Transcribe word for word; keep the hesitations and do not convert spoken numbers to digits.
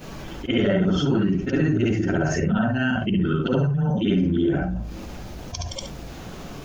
El aerosol tres veces a la semana en el otoño y el invierno.